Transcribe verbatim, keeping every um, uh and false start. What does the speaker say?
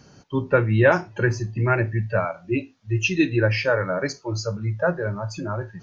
Tuttavia, tre settimane più tardi, decide di lasciare la responsabilità della nazionale femminile.